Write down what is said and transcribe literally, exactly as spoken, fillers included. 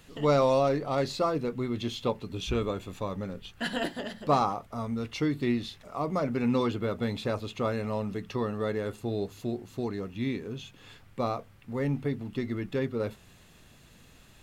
Well, I, I say that we were just stopped at the servo for five minutes. But um, the truth is, I've made a bit of noise about being South Australian on Victorian radio for forty-odd years. But when people dig a bit deeper, they